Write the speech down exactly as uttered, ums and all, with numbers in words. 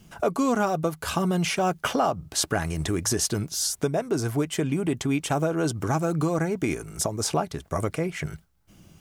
a Ghurab of Karmanshah Club sprang into existence, the members of which alluded to each other as brother Ghurabians on the slightest provocation.